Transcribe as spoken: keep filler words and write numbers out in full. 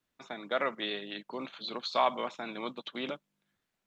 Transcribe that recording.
مثلًا جرّب ي يكون في ظروف صعبة مثلًا لمدة طويلة،